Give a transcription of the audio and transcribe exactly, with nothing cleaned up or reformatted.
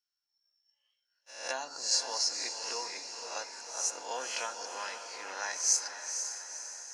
Darkness was a bit lonely, but as the boy drank the wine, he relaxed.